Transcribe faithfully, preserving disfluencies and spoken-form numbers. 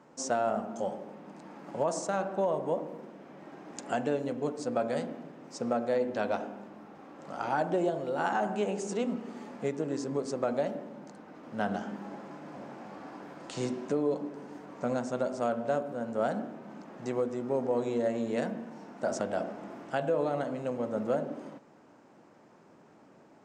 Saqa. Rasaqa apa? Ada nyebut sebagai sebagai darah. Ada yang lagi ekstrim, itu disebut sebagai nanah. Kita tengah sadap-sadap tuan-tuan, tiba-tiba bagi air ya, tak sadap. Ada orang nak minum tuan-tuan,